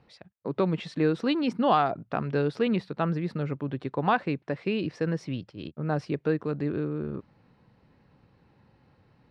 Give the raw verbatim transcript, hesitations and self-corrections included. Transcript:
У тому числі рослинність, ну а там, де рослинність, то там, звісно, вже будуть і комахи, і птахи, і все на світі. У нас є приклади. е,